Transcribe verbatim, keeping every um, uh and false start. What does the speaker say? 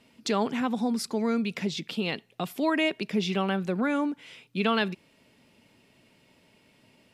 don't have a homeschool room because you can't afford it, because you don't have the room, you don't have the